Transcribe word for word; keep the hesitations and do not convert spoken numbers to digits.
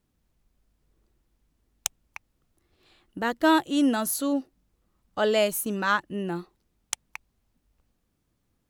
Bakang i nasu oleh si ma nne.